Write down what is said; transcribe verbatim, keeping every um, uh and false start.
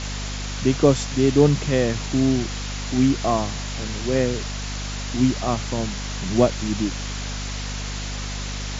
because they don't care who we are and where we are from and what we did.